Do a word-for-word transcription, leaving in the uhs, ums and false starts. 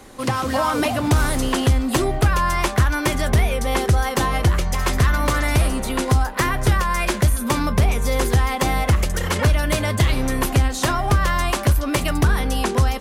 I make money and you cry. I don't need your baby boy vibe. I don't wanna hate you or I try. This is for my bitches, right? We don't need a diamonds, cash or wine, 'cause we're making money, boy.